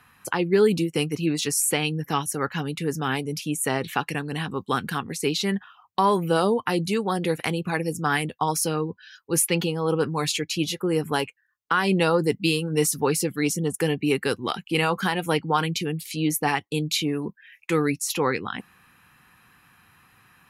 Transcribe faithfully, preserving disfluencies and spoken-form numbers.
I really do think that he was just saying the thoughts that were coming to his mind and he said, fuck it, I'm going to have a blunt conversation. Although I do wonder if any part of his mind also was thinking a little bit more strategically of like, I know that being this voice of reason is going to be a good look, you know, kind of like wanting to infuse that into Dorit's storyline.